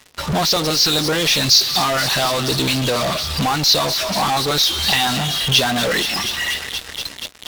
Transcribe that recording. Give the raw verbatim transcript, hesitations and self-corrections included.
Most of the celebrations are held between the months of August and January.